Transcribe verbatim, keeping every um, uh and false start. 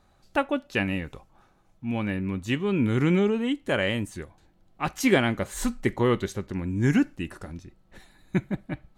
ったこっちゃねえよと。もうね、もう自分ぬるぬるでいったらええんすよ。あっちがなんかスッて来ようとしたってもうぬるっていく感じ